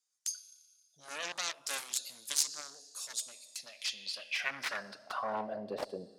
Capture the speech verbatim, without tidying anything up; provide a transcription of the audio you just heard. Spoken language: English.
We're all about those invisible cosmic connections that transcend time and distance.